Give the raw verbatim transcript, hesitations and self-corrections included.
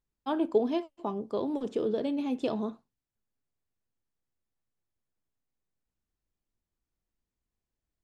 Nó thì cũng hết khoảng cỡ một triệu rưỡi đến hai triệu hả?